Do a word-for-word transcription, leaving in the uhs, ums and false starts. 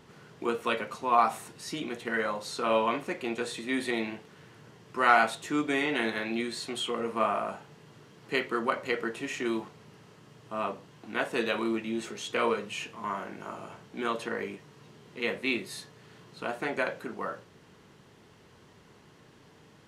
with like a cloth seat material. So I'm thinking just using brass tubing and, and use some sort of a paper, wet paper tissue uh, method that we would use for stowage on uh, military A F Vs. So I think that could work.